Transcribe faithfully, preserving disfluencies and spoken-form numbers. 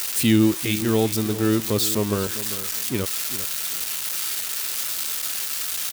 few eight-year-olds in the group. Most of them are, you know,